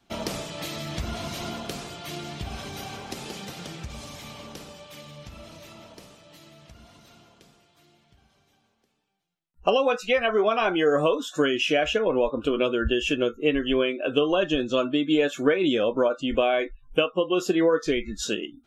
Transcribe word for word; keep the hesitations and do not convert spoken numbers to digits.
Hello once again, everyone. I'm your host, Ray Shasho, and welcome to another edition of Interviewing the Legends on B B S Radio, brought to you by the Publicity Works Agency.